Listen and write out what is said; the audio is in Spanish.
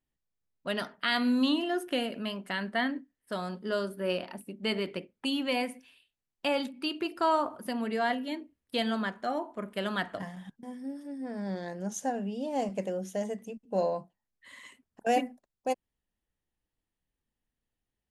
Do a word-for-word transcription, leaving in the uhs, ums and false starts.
Bueno, a mí los que me encantan son los de así de detectives. El típico, se murió alguien, ¿quién lo mató? ¿Por qué lo mató? Ah, no sabía que te gustaba ese tipo. A Sí. ver, bueno,